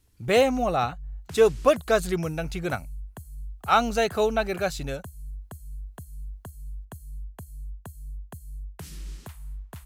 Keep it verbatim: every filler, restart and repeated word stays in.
बे म'लआ जोबोद गाज्रि मोनदांथि गोनां। आं जायखौ नागिरगासिनो